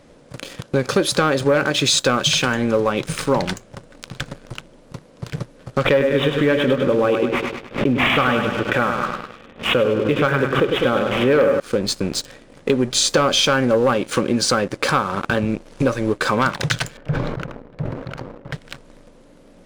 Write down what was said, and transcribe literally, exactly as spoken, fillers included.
The eclipse start is where it actually starts shining the light from. Okay, because if we actually look at the light, it's inside of the car. So if I had eclipse start at zero, for instance, it would start shining the light from inside the car and nothing would come out.